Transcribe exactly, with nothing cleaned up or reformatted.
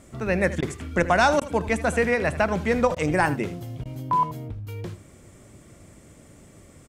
de Netflix. Preparados porque esta serie la está rompiendo en grande.